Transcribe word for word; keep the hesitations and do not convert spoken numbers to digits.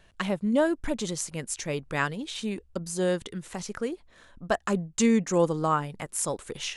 "I have no prejudice against trade brownie," she observed emphatically, "but I do draw the line at saltfish."